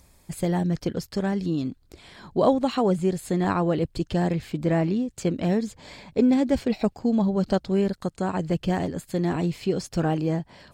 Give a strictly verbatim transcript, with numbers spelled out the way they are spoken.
سلامة الأستراليين. وأوضح وزير الصناعة والابتكار الفيدرالي تيم إيرز إن هدف الحكومة هو تطوير قطاع الذكاء الاصطناعي في أستراليا